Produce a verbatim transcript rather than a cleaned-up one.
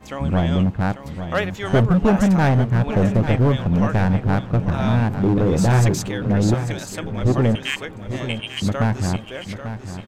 หน่อยนึงนะครับส่วนเพื่อนๆท่านใดนะครับสนใจจะร่วมสำนักการนะครับก็สามารถดูเลยได้ในลิงก์ทุกลิงก์มากๆครับ